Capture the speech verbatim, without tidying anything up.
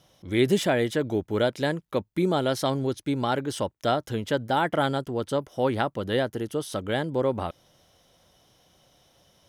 वेधशाळेच्या गोपुरांतल्यान कप्पीमालासावन वचपी मार्ग सोंपता थंयच्या दाट रानांत वचप हो ह्या पदयात्रेचो सगळ्यांत बरो भाग.